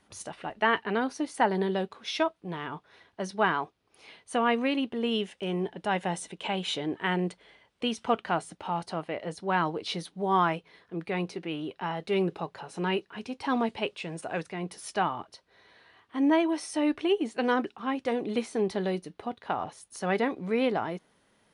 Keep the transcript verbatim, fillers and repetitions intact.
stuff like that. And I also sell in a local shop now as well. So I really believe in diversification, and these podcasts are part of it as well, which is why I'm going to be uh, doing the podcast. And I, I did tell my patrons that I was going to start, and they were so pleased. And I, I don't listen to loads of podcasts, so I don't realise